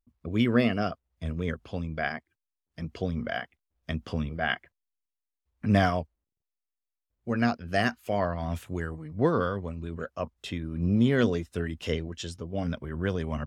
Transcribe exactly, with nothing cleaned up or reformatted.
We ran up and we are pulling back and pulling back and pulling back. Now, we're not that far off where we were when we were up to nearly thirty K, which is the one that we really want to